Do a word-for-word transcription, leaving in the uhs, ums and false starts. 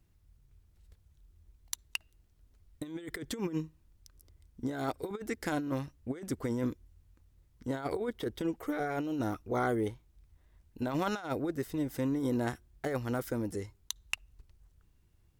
Mmirikatumu, nea obedi kan no woedzi kɔnyim. Nea ɔretwa tono koraa no na ɔawe. Na hɔn a wodzi finimfin no nyinaa ayɛ hɔn afam dze.